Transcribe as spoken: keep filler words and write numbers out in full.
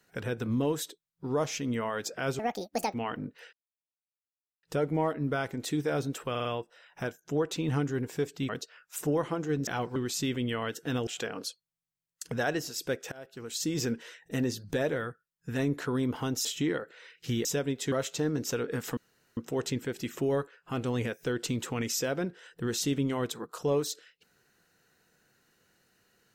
that had the most rushing yards as a rookie was Doug Martin. Doug Martin back in two thousand twelve had one thousand four hundred fifty yards, four hundred out receiving yards, and touchdowns. That is a spectacular season and is better than Kareem Hunt's year. He seventy-two rushed him instead of from fourteen fifty-four. Hunt only had thirteen twenty-seven. The receiving yards were close.